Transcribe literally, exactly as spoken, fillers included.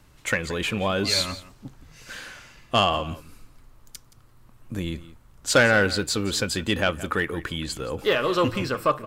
translation-wise. Yeah. Um, the Sayonara's Zetsubou Sensei did have the great O Ps, though. Yeah, those O Ps are fucking